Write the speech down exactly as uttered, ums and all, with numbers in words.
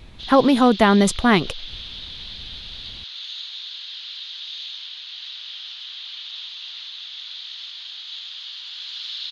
Help me hold down this plank.